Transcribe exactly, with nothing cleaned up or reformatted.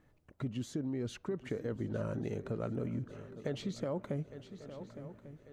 Could you send me a scripture every now and then? Because I know you. And she said, okay. And she said, okay, okay.